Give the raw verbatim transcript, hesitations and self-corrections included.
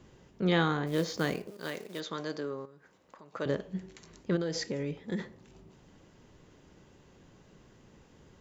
yeah, just like like just wanted to conquer that even though it's scary